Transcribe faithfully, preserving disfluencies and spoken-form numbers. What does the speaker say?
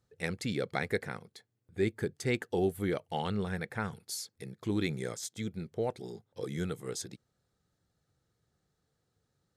empty your bank account. They could take over your online accounts, including your student portal or university.